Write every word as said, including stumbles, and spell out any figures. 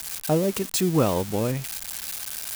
I like it too well, boy.